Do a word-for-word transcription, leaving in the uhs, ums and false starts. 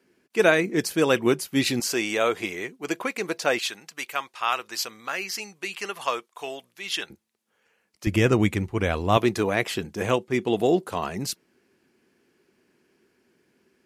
G'day, it's Phil Edwards, Vision C E O here, with a quick invitation to become part of this amazing beacon of hope called Vision. Together we can put our love into action to help people of all kinds